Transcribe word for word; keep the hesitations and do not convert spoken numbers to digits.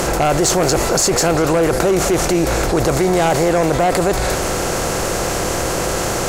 Uh, this one's a, a six hundred litre P fifty with the Vineyard head on the back of it.